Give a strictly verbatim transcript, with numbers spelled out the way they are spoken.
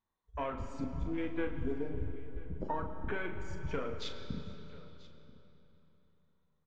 are situated within Hortcoats Church.